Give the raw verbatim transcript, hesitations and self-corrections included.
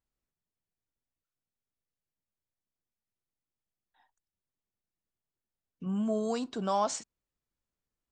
Muito, nossa.